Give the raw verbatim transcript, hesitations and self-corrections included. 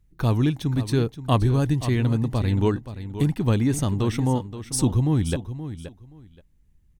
കവിളിൽ ചുംബിച്ച് അഭിവാദ്യം ചെയ്യണമെന്ന് പറയുമ്പോൾ എനിക്ക് വലിയ സന്തോഷമോ സുഖമോ ഇല്ല.